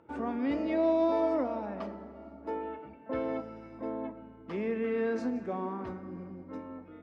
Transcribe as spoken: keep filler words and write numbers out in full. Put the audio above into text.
from in your eyes. It isn't gone.